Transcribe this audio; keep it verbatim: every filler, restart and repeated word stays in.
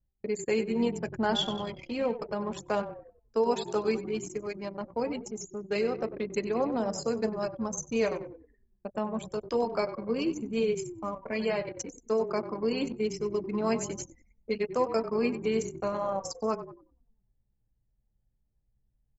присоединиться к нашему эфиру, потому что то, что вы здесь сегодня находитесь, создает определенную особенную атмосферу. Потому что то, как вы здесь а, проявитесь, то, как вы здесь улыбнетесь, или то, как вы здесь а, сплак...